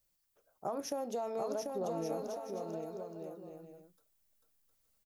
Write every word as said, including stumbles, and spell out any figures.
Ama şu an cami olarak kullanmıyor.